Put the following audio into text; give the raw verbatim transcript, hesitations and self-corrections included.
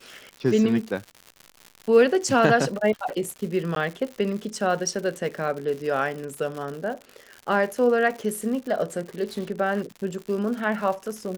Benim Kesinlikle. bu arada Çağdaş bayağı eski bir market. Benimki Çağdaş'a da tekabül ediyor aynı zamanda. Artı olarak kesinlikle Atakül'ü çünkü ben çocukluğumun her hafta sonu